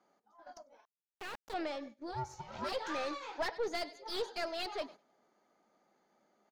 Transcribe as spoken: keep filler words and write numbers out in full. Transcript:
Councilman Bruce Blakeman represents East Atlantic